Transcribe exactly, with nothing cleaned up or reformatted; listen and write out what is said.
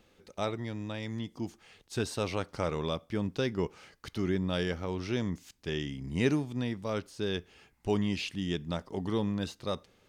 armią najemników cesarza Karola Piątego, który najechał Rzym. W tej nierównej walce ponieśli jednak ogromne straty.